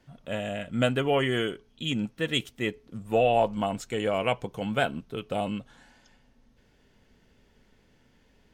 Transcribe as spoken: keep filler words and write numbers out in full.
Eh, men det var ju inte riktigt vad man ska göra på konvent, utan